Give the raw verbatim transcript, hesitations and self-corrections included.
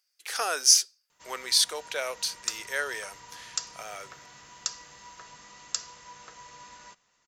because when we scoped out the area, uh,